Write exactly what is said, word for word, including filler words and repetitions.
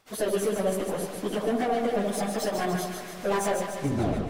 tus servicios en este curso y que juntamente con tus santos hermanos Lázaro,